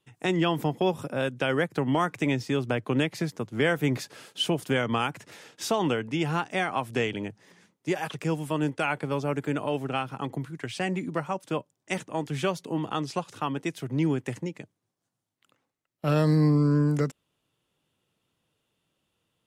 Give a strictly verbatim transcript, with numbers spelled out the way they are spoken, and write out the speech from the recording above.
En Jan van Gogh, uh, director marketing en sales bij Connexus, dat wervingssoftware maakt. Sander, die H R-afdelingen, die eigenlijk heel veel van hun taken wel zouden kunnen overdragen aan computers. Zijn die überhaupt wel echt enthousiast om aan de slag te gaan met dit soort nieuwe technieken? Um, dat